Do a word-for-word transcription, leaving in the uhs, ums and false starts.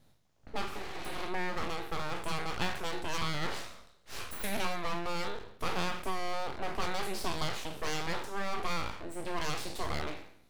Nekem ez is egy másik folyamat volt, de ez egy óriási család.